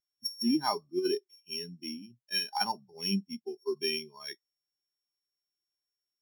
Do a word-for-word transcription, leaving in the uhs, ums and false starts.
see how good it can be. And I don't blame people for being like,